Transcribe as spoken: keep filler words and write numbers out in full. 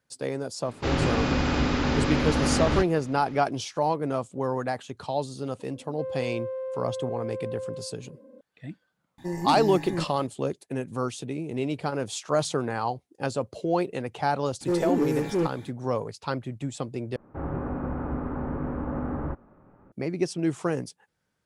stay in that suffering zone is because the suffering has not gotten strong enough where it actually causes enough internal pain for us to want to make a different decision. Okay. I look at conflict and adversity and any kind of stressor now as a point and a catalyst to tell me that it's time to grow. It's time to do something different. Maybe get some new friends.